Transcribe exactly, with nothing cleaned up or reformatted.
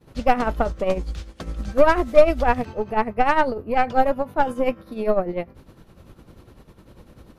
de garrafa pet. Guardei o gargalo e agora eu vou fazer aqui, olha.